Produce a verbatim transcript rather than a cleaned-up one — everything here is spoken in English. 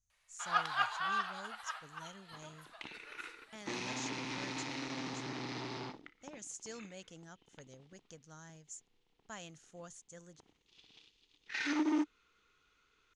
So the three rogues were led away, and unless you were to country, they are still making up for their wicked lives by enforced diligence.